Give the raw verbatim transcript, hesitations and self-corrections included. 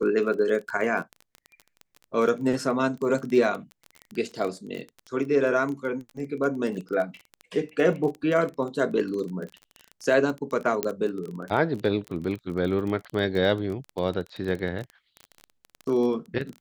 रसगुल्ले वगैरह खाया और अपने सामान को रख दिया गेस्ट हाउस में। थोड़ी देर आराम करने के बाद मैं निकला, एक कैब बुक किया और पहुंचा बेलूर मठ। शायद आपको पता होगा बेलूर मठ। हाँ जी, बिल्कुल बिल्कुल, बेलूर मठ में गया भी हूँ, बहुत अच्छी जगह है। तो फिर